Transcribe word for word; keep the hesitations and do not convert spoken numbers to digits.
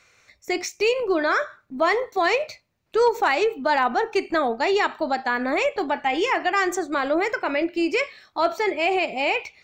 Sixteen गुना one point two five बराबर कितना होगा ये आपको बताना है। तो बताइए, अगर आंसर्स मालूम है तो कमेंट कीजिए। ऑप्शन ए है एट,